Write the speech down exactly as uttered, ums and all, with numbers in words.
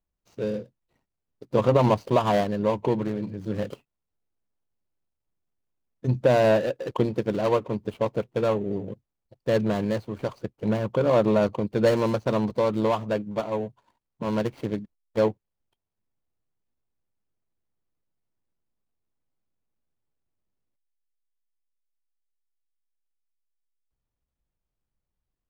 بس كنت واخدها مصلحة يعني، اللي هو كوبري بالنسبة لي. انت كنت في الاول كنت شاطر كده وبتقعد مع الناس وشخص اجتماعي وكده، ولا كنت دايما مثلا بتقعد لوحدك بقى وما مالكش في الجو؟